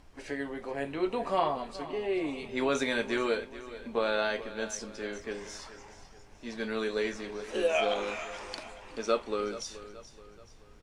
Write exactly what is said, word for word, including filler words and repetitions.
we figured we'd go ahead and do a dual com, so yay. He wasn't going to do it, but I convinced him to because he's been really lazy with his, uh, his uploads.